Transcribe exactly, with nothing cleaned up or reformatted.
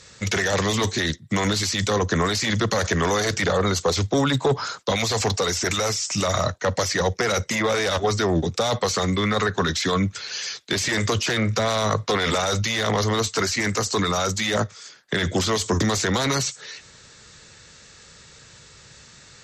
entregarnos lo que no necesita o lo que no le sirve para que no lo deje tirado en el espacio público. Vamos a fortalecer las, la capacidad operativa de Aguas de Bogotá, pasando una recolección de ciento ochenta toneladas día, más o menos trescientas toneladas día en el curso de las próximas semanas.